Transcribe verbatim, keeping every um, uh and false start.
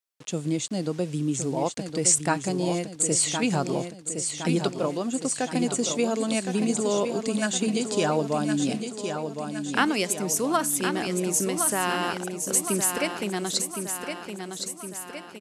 čo v dnešnej dobe vymizlo, tak to je skákanie cez švihadlo. A je to problém, že to skákanie cez švihadlo nejak vymizlo u tých našich detí, alebo ani nie? Áno, ja s tým súhlasím. My sme sa s tým stretli na našich